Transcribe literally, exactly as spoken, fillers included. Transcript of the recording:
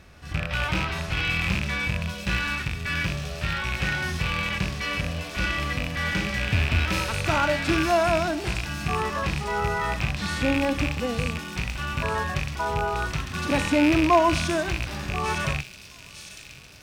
I started to learn to sing and to play, expressing emotion